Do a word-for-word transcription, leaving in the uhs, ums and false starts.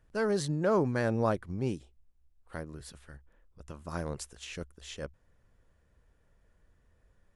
"There is no man like me," cried Lucifer, with a violence that shook the ship.